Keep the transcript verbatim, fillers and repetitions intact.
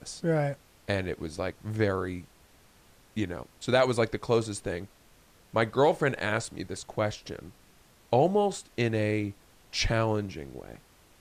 this. Right. And it was like very, you know, so that was like the closest thing. My girlfriend asked me this question almost in a challenging way.